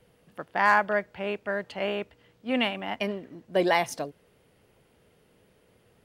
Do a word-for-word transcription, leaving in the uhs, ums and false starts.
for fabric, paper, tape, you name it. And they last a